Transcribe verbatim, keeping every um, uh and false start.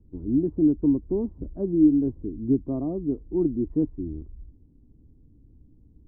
مثل تمطوس أذي مس جطراز أردي ساسي